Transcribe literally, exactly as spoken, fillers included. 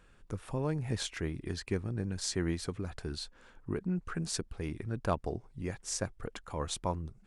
The following history is given in a series of letters, written principally in a double yet separate correspondence.